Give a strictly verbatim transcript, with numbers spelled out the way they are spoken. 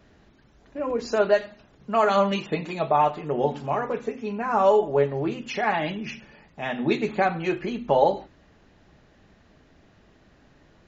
You know, so that not only thinking about in the world tomorrow, but thinking now, when we change and we become new people,